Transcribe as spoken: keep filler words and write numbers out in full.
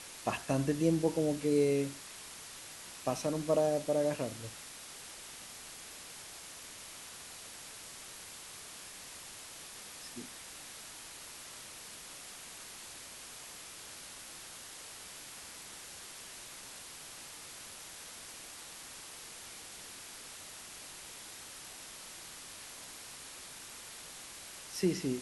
bastante tiempo como que pasaron para, para agarrarlo. Sí. Sí, sí.